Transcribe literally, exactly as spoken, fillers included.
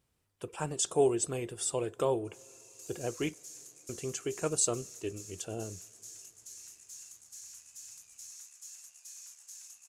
The planet's core is made of solid gold, but every attempting to recover some didn't return.